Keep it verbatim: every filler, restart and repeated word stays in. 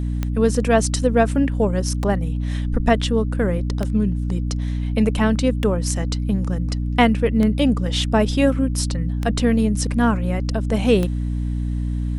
It was addressed to the Reverend Horace Glennie, perpetual curate of Moonfleet, in the county of Dorset, England, and written in English by Hugh Rootston, attorney in signariat of The Hague.